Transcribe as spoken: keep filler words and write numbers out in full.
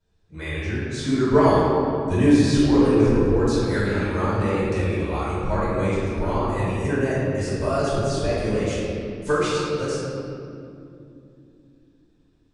Manager Scooter Braun. The news is swirling with reports of Ariana Grande and Demi Lovato parting ways with Braun, and the internet is abuzz with speculation. First, let's